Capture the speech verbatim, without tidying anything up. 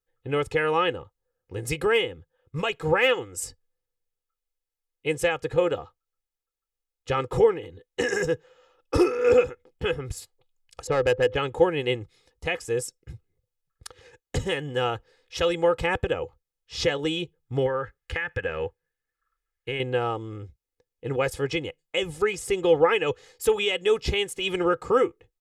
in North Carolina. Lindsey Graham. Mike Rounds in South Dakota. John Cornyn. Sorry about that. John Cornyn in Texas. And uh, Shelley Moore Capito. Shelley Moore Capito in um in West Virginia. Every single rhino. So we had no chance to even recruit.